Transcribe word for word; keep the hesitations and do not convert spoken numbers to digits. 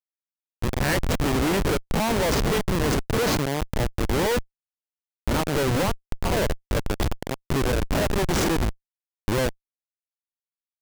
Actually, we read that Paul was speaking as a prisoner of the world under one power, under the heavenly city, Rome.